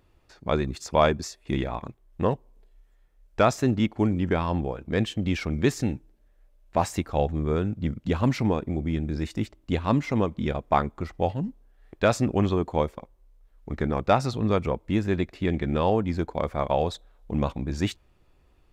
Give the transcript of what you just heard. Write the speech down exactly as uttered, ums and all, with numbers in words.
weiß ich nicht, zwei bis vier Jahren. Ne? Das sind die Kunden, die wir haben wollen. Menschen, die schon wissen, was sie kaufen wollen, die, die haben schon mal Immobilien besichtigt, die haben schon mal mit ihrer Bank gesprochen. Das sind unsere Käufer. Und genau das ist unser Job. Wir selektieren genau diese Käufer raus und machen Besichtigungen.